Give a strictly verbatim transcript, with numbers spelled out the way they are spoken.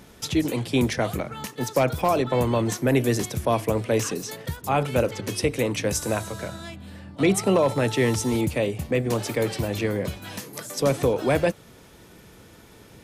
Student and keen traveller, inspired partly by my mum's many visits to far-flung places, I've developed a particular interest in Africa. Meeting a lot of Nigerians in the U K made me want to go to Nigeria. So I thought, where better